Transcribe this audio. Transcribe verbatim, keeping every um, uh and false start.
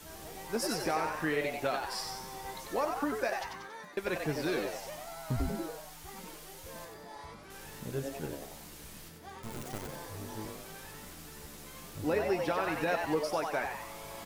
This is God creating ducks. Waterproof that. Give it a kazoo. It is true. Lately, Johnny Depp looks like that